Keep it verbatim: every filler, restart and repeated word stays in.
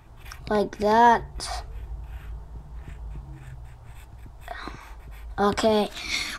like that. Okay,